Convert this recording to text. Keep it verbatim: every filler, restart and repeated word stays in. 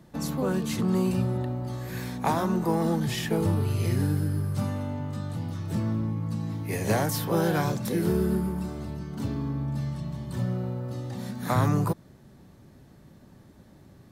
That's what you need. I'm gonna show you. Yeah, that's what I'll do. I'm gonna